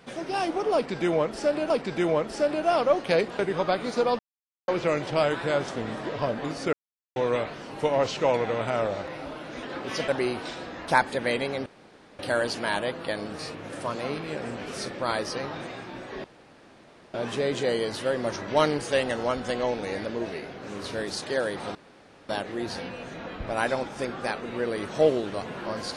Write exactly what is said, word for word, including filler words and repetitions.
I said, yeah, he would like to do one. Send it, like to do one. Send it out. Okay. And he called back. He said, I'll. That was our entire casting hunt for uh, for our Scarlett O'Hara. It's going to be captivating and charismatic and funny and surprising. Uh, J J is very much one thing and one thing only in the movie, and he's very scary for that reason. But I don't think that would really hold on stage.